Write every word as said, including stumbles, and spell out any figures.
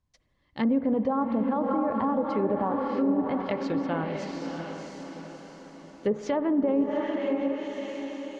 And you can adopt a healthier attitude about food and exercise. The seven-day